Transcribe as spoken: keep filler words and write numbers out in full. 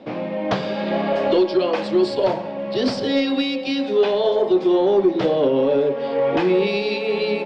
No drums, real soft. Just say we give you all the glory, Lord. We